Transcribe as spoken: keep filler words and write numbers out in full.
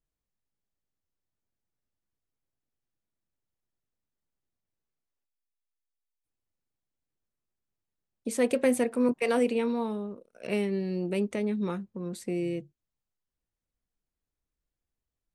Quizá hay que pensar como que nos diríamos en veinte años más, como si